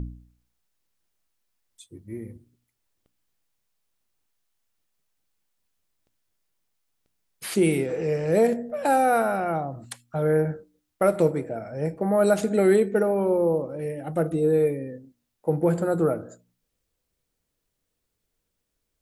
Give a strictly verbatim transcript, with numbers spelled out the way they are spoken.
Sí. Sí, eh, es para, a ver, para tópica. Es como el aciclovir, pero eh, a partir de compuestos naturales.